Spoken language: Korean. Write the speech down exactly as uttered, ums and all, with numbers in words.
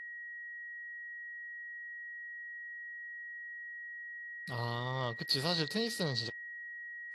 아, 그치. 사실 테니스는 진짜